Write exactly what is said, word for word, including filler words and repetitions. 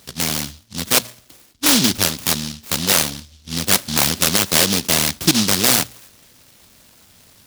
มานะครับไม่มีทองคำสำรองนะครับหมายความว่าสหรัฐอเมริกาขึ้นดอลลาร์